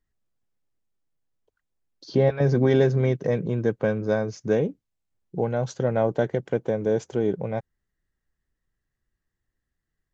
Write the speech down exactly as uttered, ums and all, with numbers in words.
¿Quién es Will Smith en Independence Day? Un astronauta que pretende destruir una...